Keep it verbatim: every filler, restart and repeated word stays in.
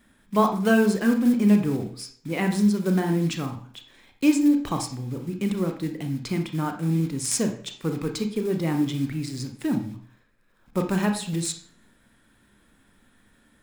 But those open inner doors, the absence of the man in charge, isn't it possible that we interrupted an attempt not only to search for the particular damaging pieces of film, but perhaps to dis-